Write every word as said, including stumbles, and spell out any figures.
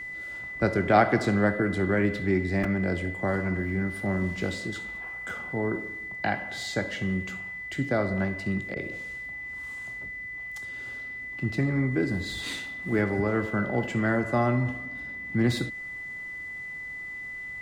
that their dockets and records are ready to be examined as required under Uniform Justice Court Act Section two thousand nineteen A. Continuing business, we have a letter for an ultramarathon municipal